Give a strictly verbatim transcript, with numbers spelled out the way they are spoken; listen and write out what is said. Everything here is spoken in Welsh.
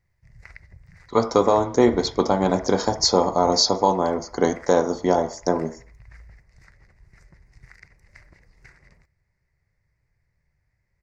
Dywedodd Alun Davies bod angen edrych eto ar y safonau wrth greu deddf iaith newydd.